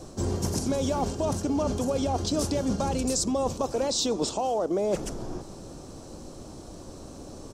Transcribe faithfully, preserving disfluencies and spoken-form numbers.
Man, y'all fucked him up the way y'all killed everybody in this motherfucker. That shit was hard, man.